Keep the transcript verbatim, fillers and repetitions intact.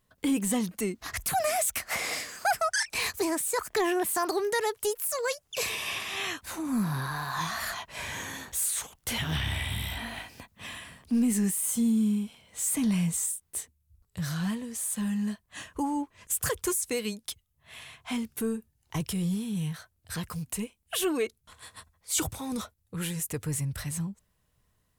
Exalté. Tounesque. Bien sûr que j'ai le syndrome de la petite souris. Souterraine, mais aussi céleste, ras le sol ou stratosphérique. Elle peut accueillir, raconter, jouer, surprendre ou juste poser une présence.